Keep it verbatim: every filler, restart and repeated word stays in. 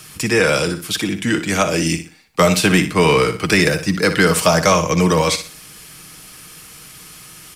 de der forskellige dyr, de har i børne-tv på, på D R, de bliver frækkere, og nu er der også